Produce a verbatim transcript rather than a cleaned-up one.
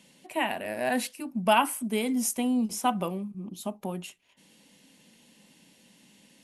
Cara, acho que o bafo deles tem sabão, só pode.